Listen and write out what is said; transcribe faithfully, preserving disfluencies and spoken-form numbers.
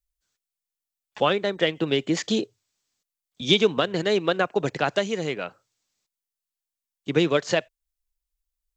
point I am trying to make is कि ये जो मन है ना, ये मन आपको भटकाता ही रहेगा कि भाई व्हाट्सएप